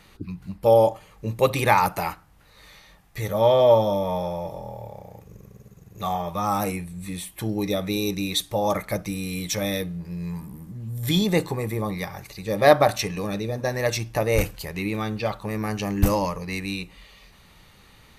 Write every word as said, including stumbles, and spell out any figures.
un po', un po' tirata, però no, vai, vi- studia, vedi, sporcati, cioè mh, vive come vivono gli altri, cioè vai a Barcellona, devi andare nella città vecchia, devi mangiare come mangiano loro, devi